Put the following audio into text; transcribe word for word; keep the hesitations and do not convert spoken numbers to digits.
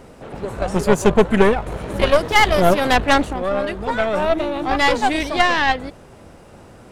Parce que c'est populaire. C'est local aussi, ouais. On a plein de champions ouais. du coin. Ouais, ouais, ouais. On a Julia.